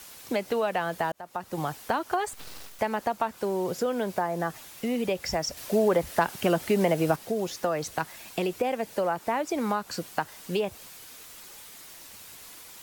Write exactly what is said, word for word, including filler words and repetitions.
Me tuodaan tämä tapahtuma takas. Tämä tapahtuu sunnuntaina yhdeksäs kuudetta kello kymmenen kuusitoista. Eli tervetuloa täysin maksutta viet